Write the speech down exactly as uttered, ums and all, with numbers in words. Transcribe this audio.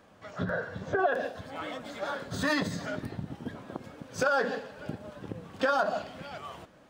sept, six, cinq, quatre,